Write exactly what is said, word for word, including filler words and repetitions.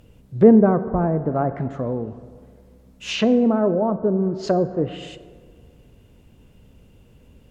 Bend our pride to thy control. Shame our wanton, selfish